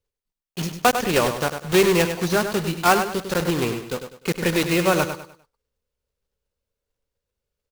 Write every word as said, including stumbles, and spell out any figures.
Il patriota venne accusato di alto tradimento che prevedeva la